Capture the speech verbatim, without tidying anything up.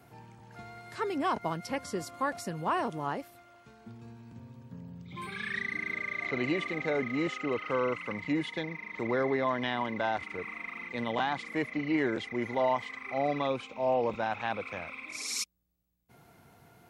Coming up on Texas Parks and Wildlife. So the Houston Code used to occur from Houston to where we are now in Bastrop. In the last fifty years, we've lost almost all of that habitat.